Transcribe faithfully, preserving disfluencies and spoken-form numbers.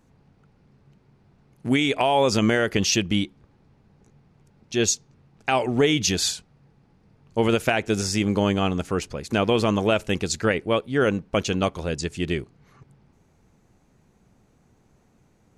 We all as Americans should be just outrageous over the fact that this is even going on in the first place. Now, those on the left think it's great. Well, you're a bunch of knuckleheads if you do.